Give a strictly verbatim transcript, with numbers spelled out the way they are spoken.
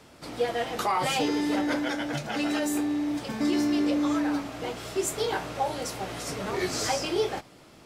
together and play together. Because it gives me the honor, like he's there always for us, you know. Yes. I believe it.